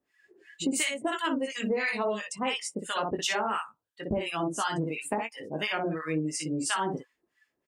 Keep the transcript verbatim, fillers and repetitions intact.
She said sometimes it can vary how long it takes to fill up a jar, depending on scientific factors. I think I remember reading this in New Scientist.